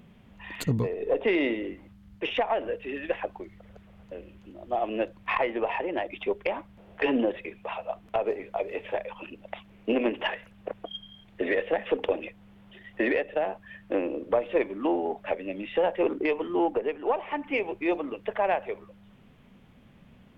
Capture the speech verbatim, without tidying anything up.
እቲ ብሻዕል እቲ ህዝቢ ሓቂ ንኣብነት ሓይሊ ባሕሪ ናይ ኢትዮጵያ ክህነፅ እዩ ባህላ ኣብ ኣብ ኤርትራ ይኽህነፅ ንምንታይ ህዝቢ ኤርትራ ይፍልጦን እዩ ህዝቢ ኤርትራ ባይቶ ይብሉ ካቢነ ሚኒስትራት ይብሉ ገለ ይብሉ ወላ ሓንቲ ይብሉ ትካላት ይብሉ